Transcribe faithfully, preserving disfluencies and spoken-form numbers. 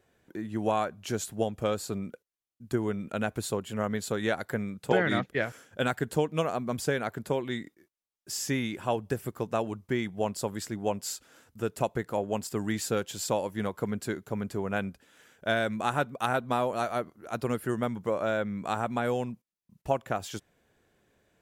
you are just one person doing an episode, you know what I mean? So yeah, I can totally, fair enough, yeah. And I could totally, no, no, I'm, I'm saying I can totally see how difficult that would be once, obviously, once the topic or once the research is sort of, you know, coming to coming to an end. Um, I had, I had my, own, I, I, I don't know if you remember, but um, I had my own podcast just